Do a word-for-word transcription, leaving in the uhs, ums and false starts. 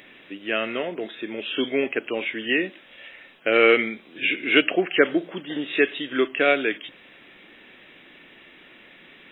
il y a un an, donc c'est mon second quatorze juillet. Euh, je, je trouve qu'il y a beaucoup d'initiatives locales qui